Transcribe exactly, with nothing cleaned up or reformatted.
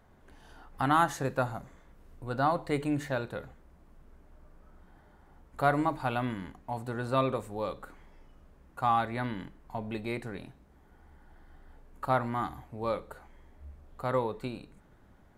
Anashritah, without taking shelter. Karma phalam, of the result of work. Karyam, obligatory. Karma, work. Karoti,